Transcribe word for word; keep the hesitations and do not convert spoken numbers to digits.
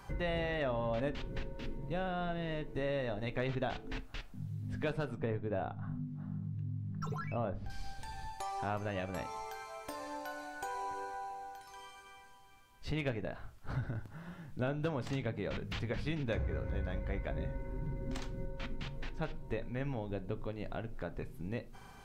てよね。やめてよね。回復だ。すかさず回復だ。おい。危ない危ない。死にかけた。何度も死にかけよる。てか死んだけどね、何回かね。さて、メモがどこにあるかですね。